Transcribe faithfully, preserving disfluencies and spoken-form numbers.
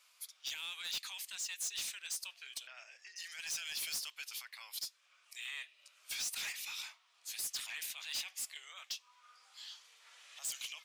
Ja, aber ich kaufe das jetzt nicht für das Doppelte. Ja, ihm hätte ich es ja nicht fürs Doppelte verkauft. Nee. Fürs Dreifache. Fürs Dreifache, ich hab's gehört. Hast du einen Knopf?